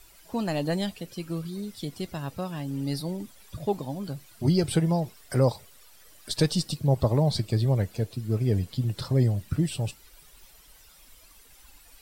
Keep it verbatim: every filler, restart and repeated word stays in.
Du coup, on a la dernière catégorie qui était par rapport à une maison trop grande. Oui, absolument. Alors, statistiquement parlant, c'est quasiment la catégorie avec qui nous travaillons le plus. On